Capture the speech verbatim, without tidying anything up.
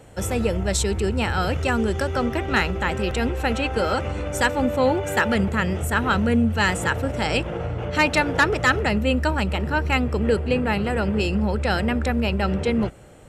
Xây dựng và sửa chữa nhà ở cho người có công cách mạng tại thị trấn Phan Rí Cửa, xã Phong Phú, xã Bình Thạnh, xã Hòa Minh và xã Phước Thể. hai trăm tám mươi tám đoàn viên có hoàn cảnh khó khăn cũng được Liên đoàn Lao động huyện hỗ trợ năm trăm nghìn đồng trên một